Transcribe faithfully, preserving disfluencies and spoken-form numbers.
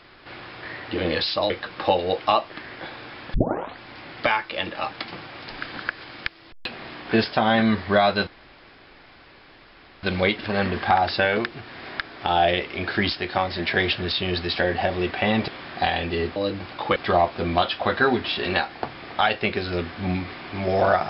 Doing a solid pull up, back and up. This time, rather than wait for them to pass out, I increased the concentration as soon as they started heavily panting, and it quick dropped them much quicker, which I think is a more uh,